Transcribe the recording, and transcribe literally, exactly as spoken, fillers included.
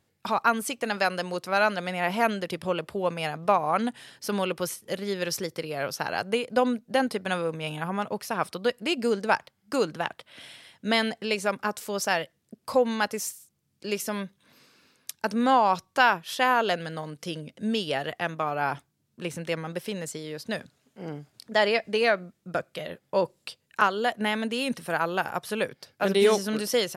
ha ansiktena vända mot varandra men era händer typ håller på med era barn som håller på och river och sliter er och så här. Det, de, den typen av umgängen har man också haft och det är guld värt, guld värt. Men liksom att få så här komma till liksom att mata själen med någonting mer än bara liksom det man befinner sig i just nu. Mm. Där är, det är böcker och alla, nej men det är inte för alla, absolut. Alltså, precis också, som du säger,